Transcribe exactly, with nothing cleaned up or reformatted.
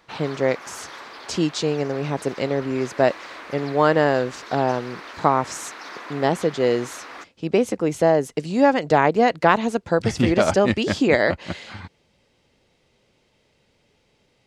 Hendricks teaching, and then we had some interviews. But in one of um, Prof's messages, he basically says, if you haven't died yet, God has a purpose for you yeah. to still be here.